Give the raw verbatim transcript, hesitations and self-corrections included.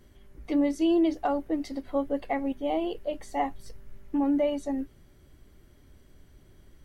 The museum is open to the public every day except Mondays and